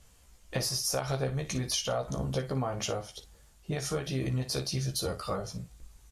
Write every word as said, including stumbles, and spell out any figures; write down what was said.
Es ist Sache der Mitgliedstaaten und der Gemeinschaft, hierfür die Initiative zu ergreifen.